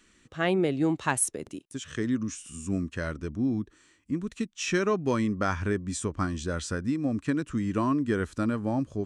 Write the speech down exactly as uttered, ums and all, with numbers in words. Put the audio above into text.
پنج میلیون پس بدی. خیلی روش زوم کرده بود این بود که چرا با این بهره بیست و پنج درصدی ممکنه تو ایران گرفتن وام خب